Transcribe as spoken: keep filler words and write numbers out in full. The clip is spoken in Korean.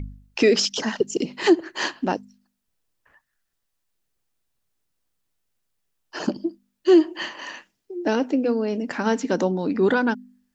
교육시켜야지. 맞. 나 같은 경우에는 강아지가 너무 요란한